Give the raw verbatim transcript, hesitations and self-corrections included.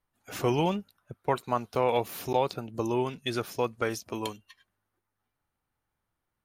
A falloon, a portmanteau of float and balloon, is a float-based balloon.